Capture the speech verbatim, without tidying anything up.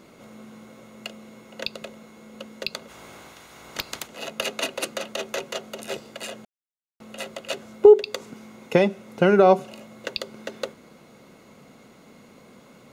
Boop. Okay, turn it off.